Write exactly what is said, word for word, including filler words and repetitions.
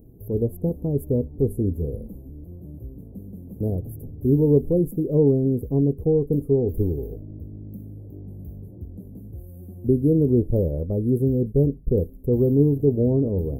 for the step-by-step procedure. Next, we will replace the O-rings on the core control tool. Begin the repair by using a bent pick to remove the worn O-ring.